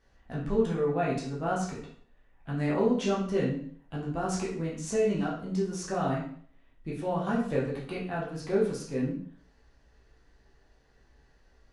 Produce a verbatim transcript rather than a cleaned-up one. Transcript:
and pulled her away to the basket, and they all jumped in, and the basket went sailing up into the sky before Highfeather could get out of his gopher skin.